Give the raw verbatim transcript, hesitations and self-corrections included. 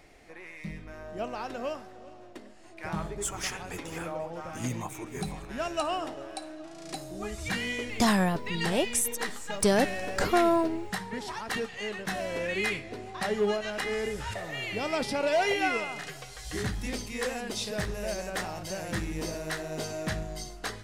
يلا على اهو سوشيال ميديا هيما فور ايفر. يلا اهو داراب ميكست دوت كوم. مش هتبقى غيري، ايوه انا غيري. يلا شرقية بنت الجيران شلالة عليا،